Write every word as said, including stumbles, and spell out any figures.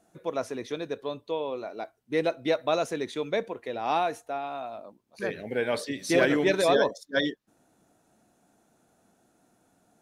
por las selecciones de pronto la, la, va la selección B porque la A está... Sí, hombre, no, sí, sí hay un... Pierde valor. Sí hay, sí hay,